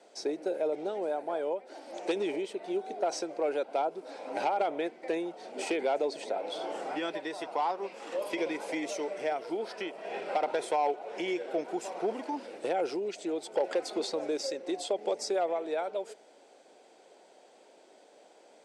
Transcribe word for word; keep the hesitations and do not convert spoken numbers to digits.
receita ela não é a maior, tendo em vista que o que está sendo projetado raramente tem chegado aos estados. Diante desse quadro, fica difícil reajuste para pessoal e concurso público? Reajuste e outros, qualquer discussão nesse sentido só pode ser avaliada ao